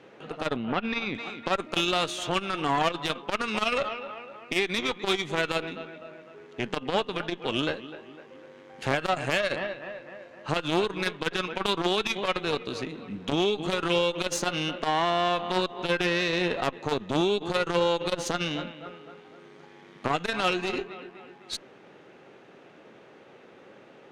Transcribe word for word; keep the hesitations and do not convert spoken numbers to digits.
कर मनी पर कला सुन नाल या पढ़न नाल ये नहीं भी कोई फायदा नहीं। ये तो बहुत बड़ी भुल है। फायदा है। हजूर ने भजन पढ़ो, रोज ही पढ़ दो तुसी। दुख रोग संताप उतरे, आखो दुख रोग सन कादे नाल जी